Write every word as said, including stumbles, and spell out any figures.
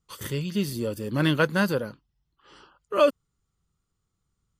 خیلی زیاده، من اینقدر ندارم. راست